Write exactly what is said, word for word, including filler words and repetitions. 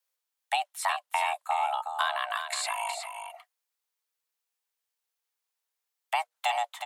Pizza E K ananakseen. Pettynyt